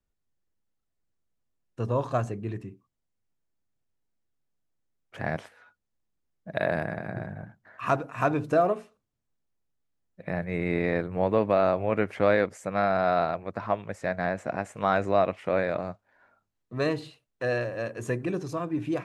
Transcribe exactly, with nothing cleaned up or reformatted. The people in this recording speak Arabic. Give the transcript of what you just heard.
تتوقع سجلت ايه؟ مش عارف. آه حابب حابب تعرف؟ يعني الموضوع بقى مرعب شوية، بس أنا متحمس يعني، عايز حاسس إن أنا عايز أعرف شوية. اه ماشي. آه آه، سجلت يا صاحبي في